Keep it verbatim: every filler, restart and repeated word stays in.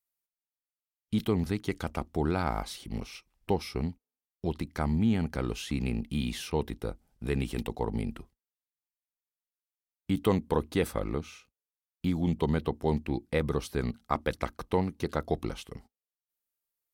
Ήτον δε και κατά πολλά άσχημος, τόσον, ότι καμίαν καλοσύνην ή ισότητα δεν είχεν το κορμήν του. Ήτον προκέφαλος, ήγουν το μέτωπον του έμπροσθεν απετακτών και κακόπλαστον.